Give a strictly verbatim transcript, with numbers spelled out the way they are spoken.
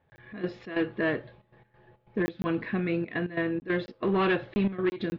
has said that there's one coming, and then there's a lot of FEMA regions